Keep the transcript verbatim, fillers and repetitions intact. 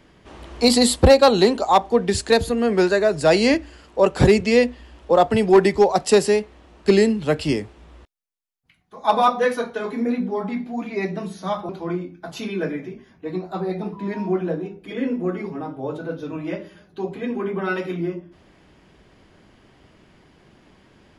इस स्प्रे का लिंक आपको डिस्क्रिप्शन में मिल जाएगा, जाइए और ख़रीदिए और अपनी बॉडी को अच्छे से क्लीन रखिए। तो अब आप देख सकते हो कि मेरी बॉडी पूरी एकदम साफ हो, थोड़ी अच्छी नहीं लग रही थी, लेकिन अब एकदम क्लीन बॉडी लगी। क्लीन बॉडी होना बहुत ज्यादा जरूरी है। तो क्लीन बॉडी बनाने के लिए